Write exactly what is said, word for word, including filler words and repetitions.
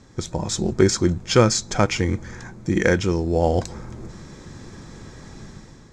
as possible, basically just touching the edge of the wall.